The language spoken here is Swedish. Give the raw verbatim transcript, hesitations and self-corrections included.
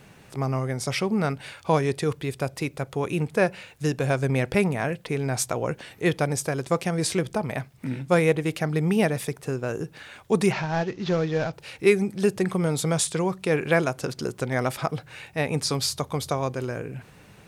Mannaorganisationen har ju till uppgift att titta på inte vi behöver mer pengar till nästa år utan istället vad kan vi sluta med? Mm. Vad är det vi kan bli mer effektiva i? Och det här gör ju att i en liten kommun som Österåker, relativt liten i alla fall, eh, inte som Stockholms stad eller